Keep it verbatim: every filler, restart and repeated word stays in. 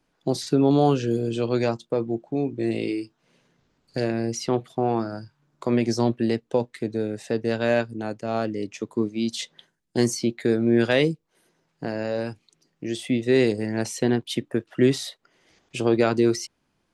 En ce moment, je je regarde pas beaucoup, mais euh, si on prend euh, comme exemple l'époque de Federer, Nadal et Djokovic, ainsi que Murray, euh, je suivais la scène un petit peu plus. Je regardais aussi